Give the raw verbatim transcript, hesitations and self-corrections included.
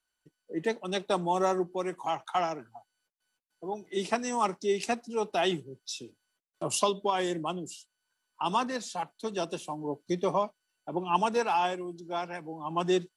এটা অনেকটা মরার উপরে খাড়ার ঘা, এবং এইখানেও আর কি এই ক্ষেত্রেও তাই হচ্ছে। স্বল্প আয়ের মানুষ, আমাদের স্বার্থ যাতে সংরক্ষিত হয় এবং আমাদের আয় রোজগার এবং আমাদের